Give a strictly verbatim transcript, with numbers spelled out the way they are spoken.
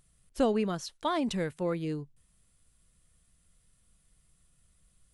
So we must find her for you.